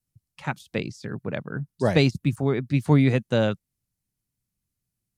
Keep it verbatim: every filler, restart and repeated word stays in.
cap space or whatever right. space before before you hit the